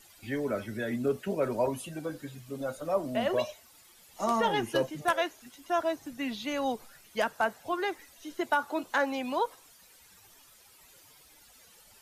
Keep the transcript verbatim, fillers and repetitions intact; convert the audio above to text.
Géo, là, je vais à une autre tour, elle aura aussi le level que j'ai donné à Sana ou eh pas oui. Si, ah, ça reste, ça... si, ça reste, si ça reste des Géos, il n'y a pas de problème. Si c'est par contre un Nemo,